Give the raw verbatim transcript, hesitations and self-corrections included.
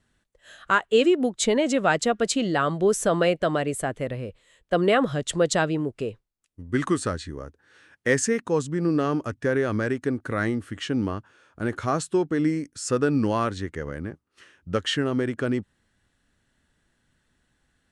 આ એવી બુક છે ને જે વાંચ્યા પછી લાંબો સમય તમારી સાથે રહે, તમને આમ હચમચાવી મૂકે. બિલકુલ સાચી વાત. એસે કોસ્બીનું નામ અત્યારે અમેરિકન ક્રાઇમ ફિક્શનમાં અને ખાસ તો પેલી સદન નોઆર જે કહેવાય ને દક્ષિણ અમેરિકાની